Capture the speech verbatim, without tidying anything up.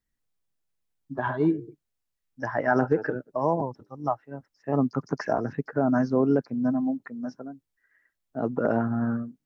ده حقيقي. ده حقيقي على فكرة، اه تطلع فيها فعلا طاقتك. على فكرة أنا عايز أقول لك إن أنا ممكن مثلا أبقى